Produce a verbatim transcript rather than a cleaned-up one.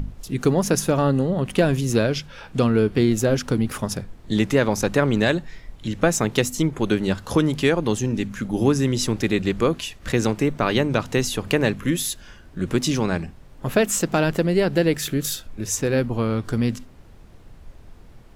Il commence à se faire un nom, en tout cas un visage, dans le paysage comique français. L'été avant sa terminale, il passe un casting pour devenir chroniqueur dans une des plus grosses émissions télé de l'époque, présentée par Yann Barthès sur Canal plus, Le Petit Journal. En fait, c'est par l'intermédiaire d'Alex Lutz, le célèbre comédien